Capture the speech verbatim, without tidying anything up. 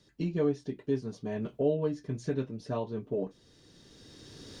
Egoistic businessmen always consider themselves important.